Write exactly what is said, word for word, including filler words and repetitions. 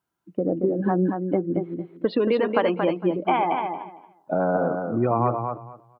Du har en personlig erfarenhet hur det är. Uh, jag har